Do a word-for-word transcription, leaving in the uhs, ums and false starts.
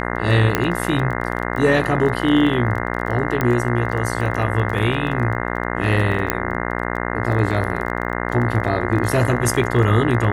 É, enfim, e aí acabou que ontem mesmo minha tosse já tava bem, é, eu tava já, como que é a palavra? Eu já tava expectorando, então